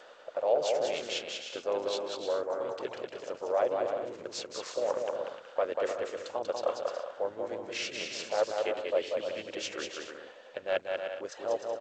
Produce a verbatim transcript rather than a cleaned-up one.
At all strange to those who are acquainted with the variety of movements performed by the different automata or moving machines fabricated by human industry, and that with help